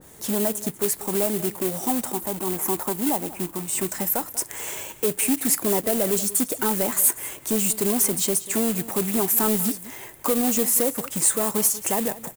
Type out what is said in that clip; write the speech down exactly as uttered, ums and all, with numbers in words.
kilomètres qui pose problème dès qu'on rentre en fait dans les centres-villes avec une pollution très forte. Et puis tout ce qu'on appelle la logistique inverse, qui est justement cette gestion du produit en fin de vie. Comment je fais pour qu'il soit recyclable, pour